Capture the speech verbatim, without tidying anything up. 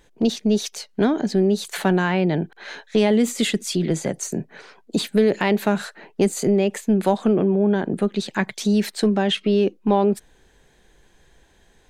Nicht nicht, ne? Also nicht verneinen. Realistische Ziele setzen. Ich will einfach jetzt in den nächsten Wochen und Monaten wirklich aktiv zum Beispiel morgens